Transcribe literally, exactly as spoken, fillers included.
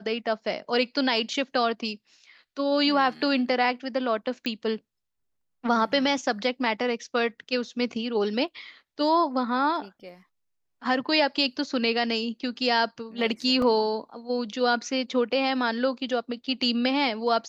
ही tough है, और एक तो नाइट शिफ्ट और थी, तो you have to hmm. Interact with a lot of people. वहां पे मैं हम्म। सब्जेक्ट मैटर एक्सपर्ट के उसमें थी, रोल में। तो वहाँ ठीक है। हर कोई आपकी एक तो सुनेगा नहीं, क्योंकि आप नहीं लड़की हो। सुनेगा। वो जो आपसे छोटे हैं, मान लो कि जो आपकी टीम में है, वो आपसे